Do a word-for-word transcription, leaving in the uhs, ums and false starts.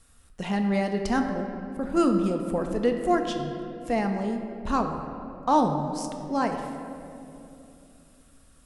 The Henrietta Temple, for whom he had forfeited fortune, family, power, almost life.